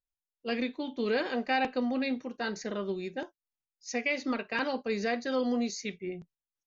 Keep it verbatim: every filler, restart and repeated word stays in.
L'agricultura, encara que amb una importància reduïda, segueix marcant el paisatge del municipi.